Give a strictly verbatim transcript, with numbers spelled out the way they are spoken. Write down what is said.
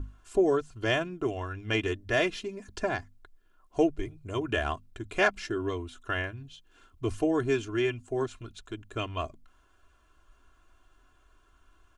Fourth Van Dorn made a dashing attack, hoping, no doubt, to capture Rosecrans before his reinforcements could come up.